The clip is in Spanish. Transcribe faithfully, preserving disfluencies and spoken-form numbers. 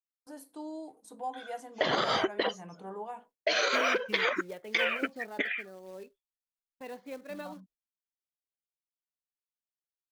Entonces tú, supongo vivías en Bogotá y ahora vives en otro lugar. Sí, sí, sí, ya tengo mucho rato que no voy, pero siempre me ha Ajá. gus